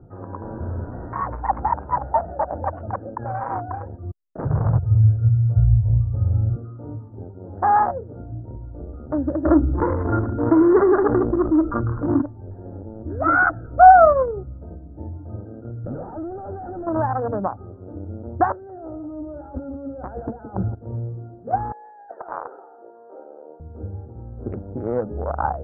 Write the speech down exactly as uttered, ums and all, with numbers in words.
Yeah, boy.